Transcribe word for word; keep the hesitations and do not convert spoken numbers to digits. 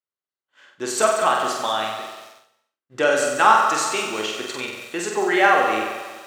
The subconscious mind does not distinguish between physical reality